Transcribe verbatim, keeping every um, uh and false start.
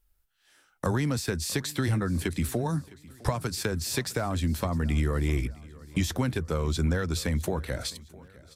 Arima said six thousand three hundred fifty-four, Prophet said six thousand five hundred eighty-eight. You squint at those and they're the same forecast.